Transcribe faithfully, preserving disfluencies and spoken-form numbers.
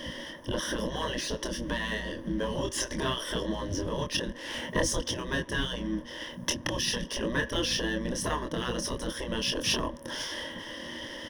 לחרמון להשתתף במרוץ אתגר חרמון. זה מרוץ של עשרה קילומטר עם טיפוס של קילומטר, שמן הסתם המטרה לעשות הכי מהר שאפשר.